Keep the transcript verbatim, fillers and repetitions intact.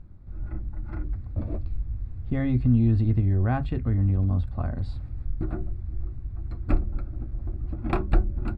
Here you can use either your ratchet or your needle nose pliers.